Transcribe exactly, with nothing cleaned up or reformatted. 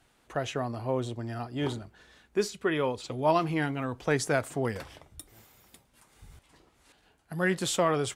pressure on the hoses when you're not using them. This is pretty old, so while I'm here, I'm going to replace that for you. I'm ready to solder this